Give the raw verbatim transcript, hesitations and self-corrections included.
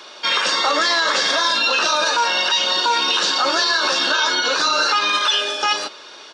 Around the clock, we're gonna. Around the clock, we're gonna.